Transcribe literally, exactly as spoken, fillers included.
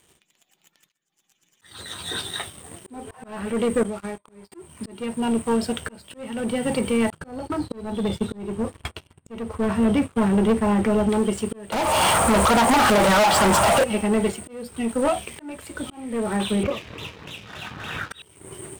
হালধি ব্যৱহাৰ কৰিছোঁ। যদি আপোনালোকৰ ওচৰত কষ্টুৰি হালধি আছে তেতিয়া ইয়াতকৈ অলপমান পৰিমাণটো বেছি কৰি দিব। যিহেতু খোৱা হালধি খোৱা হালধি কালাৰটো অলপমান বেছি কৰি উঠে, মুখত আপোনাৰ হালধীয়া হোৱাৰ চান্স থাকে, সেইকাৰণে বেছিকৈ ইউজ নকৰিব। একদম এক চিকুটমান ব্যৱহাৰ কৰিব।